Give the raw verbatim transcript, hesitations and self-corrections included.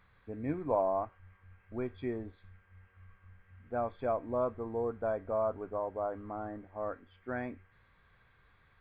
the new law, which is, thou shalt love the Lord thy God with all thy mind, heart, and strength.